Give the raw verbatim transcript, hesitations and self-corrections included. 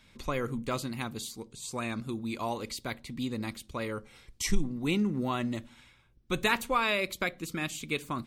player who doesn't have a sl- slam who we all expect to be the next player to win one. But that's why I expect this match to get fun.